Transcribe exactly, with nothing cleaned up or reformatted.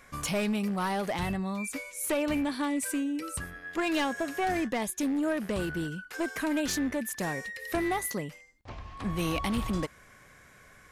Taming wild animals, sailing the high seas. Bring out the very best in your baby with Carnation Good Start from Nestle. The anything but